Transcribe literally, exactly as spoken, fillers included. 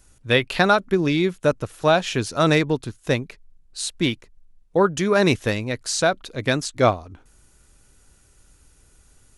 They cannot believe that the flesh is unable to think, speak, or do anything except against God.